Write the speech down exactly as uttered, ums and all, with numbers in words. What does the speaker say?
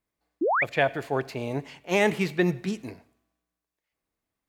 of chapter fourteen, and he's been beaten.